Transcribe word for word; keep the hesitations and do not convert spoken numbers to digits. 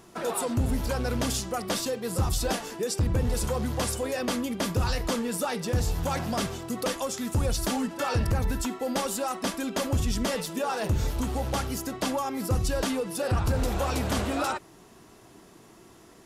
To co mówi trener musisz brać do siebie zawsze. Jeśli będziesz robił po swojemu, nigdy daleko nie zajdziesz. Fightman, tutaj oszlifujesz swój talent. Każdy ci pomoże, a ty tylko musisz mieć wiarę. Tu chłopaki z tytułami zaczęli od zera, trenowali długie lata.